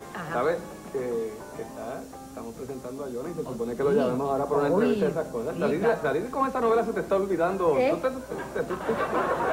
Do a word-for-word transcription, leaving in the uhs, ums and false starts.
Ajá. ¿Sabes? Que, que está, estamos presentando a Johnny, se supone que lo llamemos ahora por una entrevista de esas cosas. Salir, salir con esa novela se te está olvidando. ¿Eh? ¿Tú te, te, te, te, te, te,